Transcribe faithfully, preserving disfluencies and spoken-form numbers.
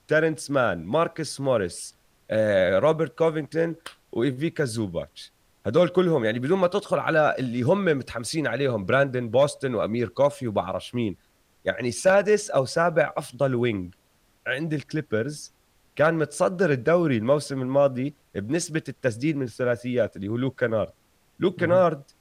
تيرنس مان، ماركس موريس، آه، روبرت كوفينغتون وإيفيكا زوباتش. هدول كلهم يعني بدون ما تدخل على اللي هم متحمسين عليهم، براندن بوستن وأمير كوفي وبعرش مين. يعني سادس أو سابع أفضل وينج عند الكليبرز، كان متصدر الدوري الموسم الماضي بنسبة التسديد من الثلاثيات اللي هو لوك كنارد. لوك كنارد